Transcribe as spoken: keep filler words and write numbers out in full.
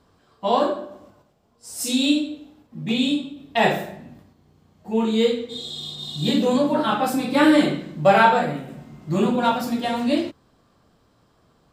और C B F कोण, ये ये दोनों कोण आपस में क्या है, बराबर है। दोनों कोण आपस में क्या होंगे,